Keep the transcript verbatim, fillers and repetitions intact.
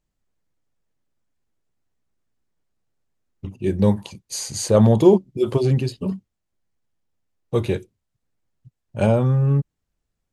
Et donc, c'est à mon tour de poser une question? Ok. Euh,